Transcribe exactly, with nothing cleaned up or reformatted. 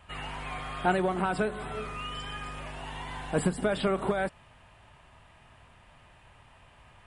Anyone has it? It's a special request.